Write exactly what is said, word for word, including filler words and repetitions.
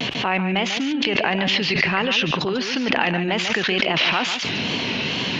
Beim Messen wird eine physikalische Größe mit einem Messgerät erfasst,